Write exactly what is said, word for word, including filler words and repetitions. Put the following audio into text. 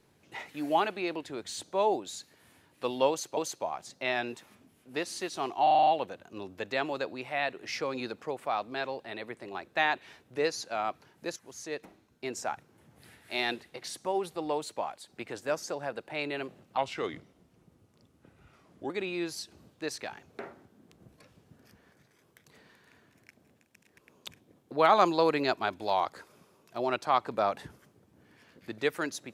you want to be able to expose the low spots, and this sits on all of it. And the demo that we had showing you the profiled metal and everything like that, this, uh, this will sit inside and expose the low spots because they'll still have the paint in them. I'll show you. We're going to use this guy. While I'm loading up my block, I want to talk about the difference be